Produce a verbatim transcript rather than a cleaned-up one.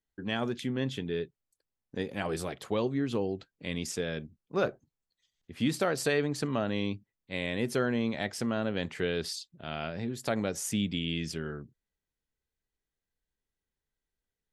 now that you mentioned it, now he's like twelve years old, and he said, look, if you start saving some money and it's earning X amount of interest, uh, he was talking about C Ds or